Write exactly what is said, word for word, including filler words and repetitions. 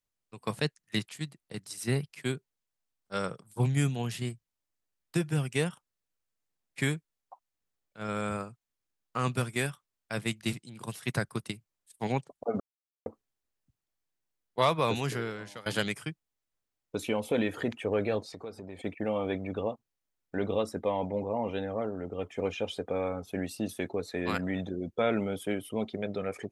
Donc en fait, l'étude, elle disait que euh, vaut mieux manger deux burgers que euh, un burger avec des, une grande frite à côté. Tu te rends compte? Ouais, Ouais, bah parce moi, que, je j'aurais jamais cru. parce qu'en soi, les frites, tu regardes, c'est quoi? C'est des féculents avec du gras. Le gras, c'est pas un bon gras en général. Le gras que tu recherches, c'est pas celui-ci. C'est quoi? C'est Ouais, l'huile de palme, c'est souvent qu'ils mettent dans la frite.